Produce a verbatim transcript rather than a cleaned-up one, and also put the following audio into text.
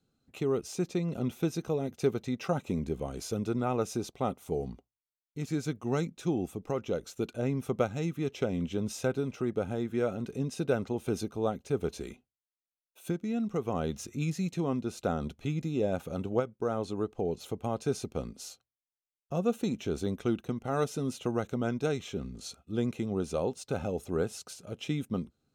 Accurate sitting and physical activity tracking device and analysis platform. It is a great tool for projects that aim for behavior change in sedentary behavior and incidental physical activity. Fibion provides easy-to-understand P D F and web browser reports for participants. Other features include comparisons to recommendations, linking results to health risks, achievement